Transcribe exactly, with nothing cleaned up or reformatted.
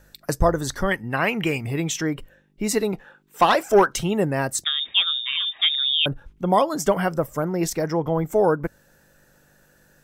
As part of his current nine-game hitting streak, he's hitting five fourteen in that. The Marlins don't have the friendliest schedule going forward, but